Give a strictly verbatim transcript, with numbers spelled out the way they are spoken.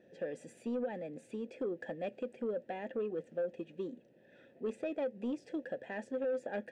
C one and C two connected to a battery with voltage V. We say that these two capacitors are